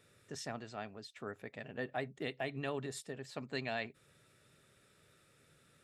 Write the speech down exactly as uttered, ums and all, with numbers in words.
the sound design was terrific in it. I I, I noticed that it's something I